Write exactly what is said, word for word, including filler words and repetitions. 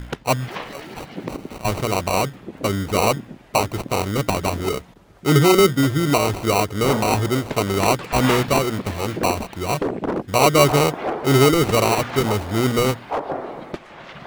हम फैसलाबाद पंजाब पाकिस्तान में पैदा हुए। उन्होंने बीसी मार्शियात में माहिर सनयात अमेर का इम्तहान पास किया। बाद आकर उन्होंने ज़राअत के मज़मून में